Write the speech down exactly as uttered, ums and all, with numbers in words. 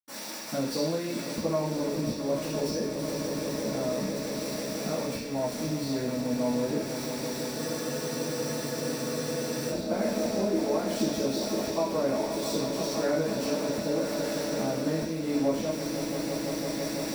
And it's only put on a piece of electrical tape. Uh, that would come off easier than we normally do. This back plate will actually just pop right off. So just grab it and gently pull it. Uh, the main thing you need to watch out for